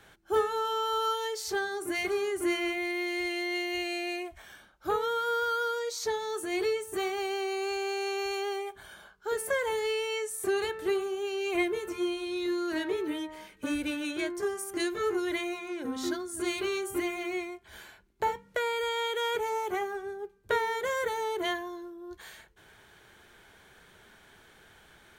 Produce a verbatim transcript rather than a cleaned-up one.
Oh, Champs-Élysées, oh, Champs-Élysées, au soleil, sous la pluie, à midi ou à minuit, il y a tout ce que vous voulez aux Champs-Élysées.